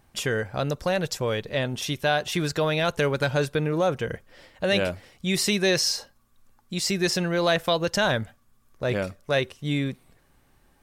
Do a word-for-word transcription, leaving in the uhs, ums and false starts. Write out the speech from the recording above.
on the planetoid, and she thought she was going out there with a husband who loved her. I think yeah. you see this, you see this in real life all the time. Like, yeah. like you,